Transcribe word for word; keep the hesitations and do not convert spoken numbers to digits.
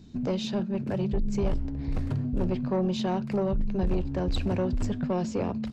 Der Schaf wird man reduziert, man wird komisch angeschaut, man wird als Schmarotzer quasi ab